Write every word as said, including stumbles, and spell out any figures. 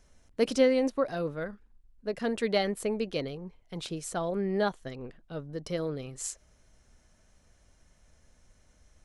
The cotillions were over, the country dancing beginning, and she saw nothing of the Tilneys.